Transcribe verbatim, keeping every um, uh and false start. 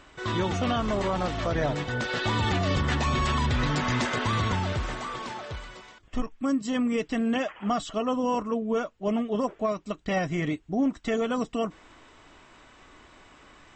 Yau suna ranar Korea. Türkmen cemiyetine maskala doğruluğu ve onun uzak vaatlık tesiri. Bugün tegelik